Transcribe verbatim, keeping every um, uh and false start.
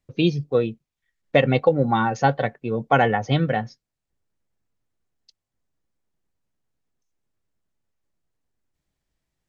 físico y verme como más atractivo para las hembras.